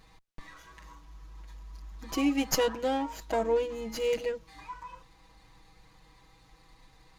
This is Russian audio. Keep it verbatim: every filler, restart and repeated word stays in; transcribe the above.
девять одна второй недели